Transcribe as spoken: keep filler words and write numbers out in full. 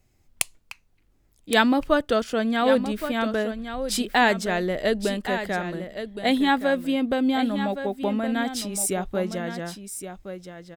Yameƒetɔtrɔ nyawo ɖi fia be tsi adza le egbeŋkekea me. Ehiã vevie be míanɔ mɔkpɔkpɔ me na tsi sia ƒe dzadza.